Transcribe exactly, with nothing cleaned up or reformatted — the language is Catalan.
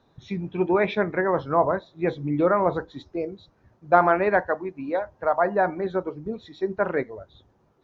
S'introdueixen regles noves i es milloren les existents, de manera que avui dia treballa amb més de dos mil sis-centes regles.